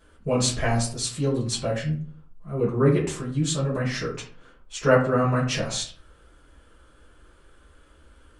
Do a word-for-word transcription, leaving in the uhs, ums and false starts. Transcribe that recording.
Once past this field inspection, I would rig it for use under my shirt, strapped around my chest.